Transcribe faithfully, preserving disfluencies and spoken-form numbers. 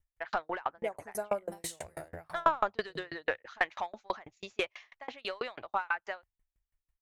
很无聊的那种感觉的那种的，然后嗯，对对对对对，很重复很机械。但是游泳的话，在